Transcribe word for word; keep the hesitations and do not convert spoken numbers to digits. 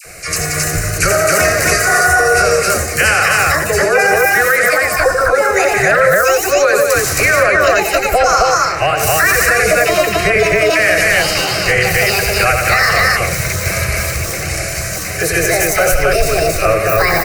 Now, the World Series race for Harris Lewis here on K K N, K K N dot com. This is a special edition of